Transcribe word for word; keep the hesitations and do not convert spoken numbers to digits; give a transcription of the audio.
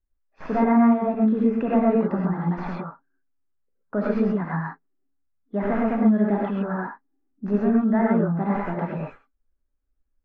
知らない間に傷つけられることもありましょう。ご主人様、優しさによる妥協は自分に害をもたらすだけです。